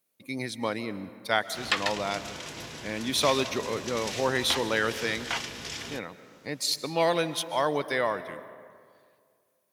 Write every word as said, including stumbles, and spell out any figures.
making his money and taxes and all that. And you saw the, Jo- uh, the Jorge Soler thing. You know, it's the Marlins are what they are, dude.